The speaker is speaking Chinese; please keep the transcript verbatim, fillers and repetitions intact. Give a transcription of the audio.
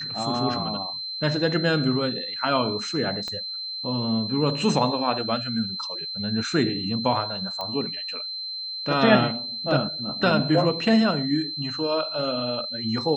付出什么的。啊，但是在这边，比如说还要有税啊这些，嗯，比如说租房子的话，就完全没有这个考虑，可能这税已经包含到你的房租里面去了。那这样，但但嗯嗯嗯，但比如说你说，偏向于你说呃以后。